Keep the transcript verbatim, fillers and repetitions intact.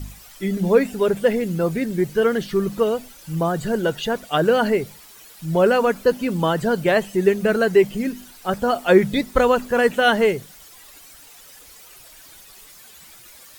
इनव्हॉइसवरचं हे नवीन वितरण शुल्क माझ्या लक्षात आलं आहे. मला वाटतं की माझ्या गॅस सिलेंडरला देखील आता ऐटीत प्रवास करायचा आहे.